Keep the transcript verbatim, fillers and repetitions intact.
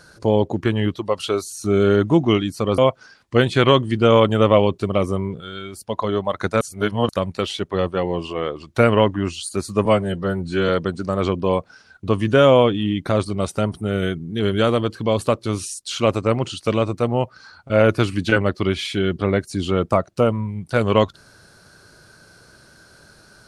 po kupieniu YouTube'a przez Google i coraz pojęcie rok wideo nie dawało tym razem spokoju marketerskim. Tam też się pojawiało, że, że ten rok już zdecydowanie będzie, będzie należał do, do wideo i każdy następny, nie wiem, ja nawet chyba ostatnio z trzy lata temu czy cztery lata temu e, też widziałem na którejś prelekcji, że tak, ten, ten rok